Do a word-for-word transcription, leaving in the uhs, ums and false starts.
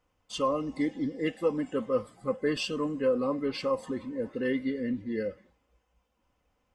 Zahlen geht in etwa mit der Verbesserung der landwirtschaftlichen Erträge einher.